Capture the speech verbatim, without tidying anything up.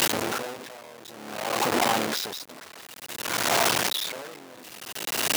and grandfathers in the aquaponics system. Uh, starting with